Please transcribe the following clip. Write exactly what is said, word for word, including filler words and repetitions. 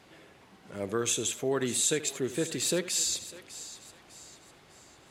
Uh, verses forty-six through fifty-six.